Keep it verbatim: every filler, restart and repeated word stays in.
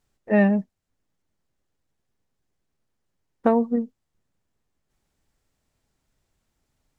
É, talvez.